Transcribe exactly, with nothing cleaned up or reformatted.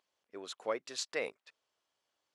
It was quite distinct.